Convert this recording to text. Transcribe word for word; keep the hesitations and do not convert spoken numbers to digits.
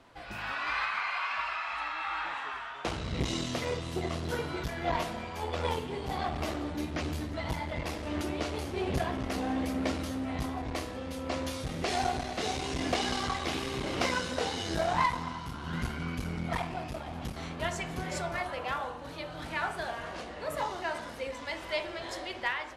Eu achei que foi um show mais legal, porque por causa, não só por causa dos erros, mas teve uma intimidade.